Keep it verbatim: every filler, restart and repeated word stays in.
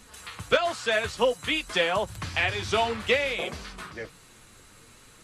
Bell says he'll beat Dale at his own game.